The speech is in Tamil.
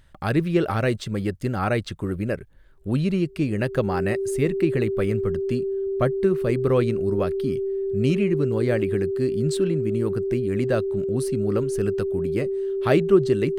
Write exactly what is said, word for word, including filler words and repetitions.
அறிவியல் ஆராய்ச்சி மையத்தின் ஆராய்ச்சிக் குழுவினர் உயிரியக்க இணக்கமான சேர்க்கைகளைப் பயன்படுத்தி பட்டு ஃபைப்ரோயின் உருவாக்கி நீரிழிவு நோயாளிகளுக்கு இன்சுலின் விநியோகத்தை எளிதாக்கும் ஊசி மூலம் செலுத்தக்கூடிய ஹைட்ரோஜெல்லை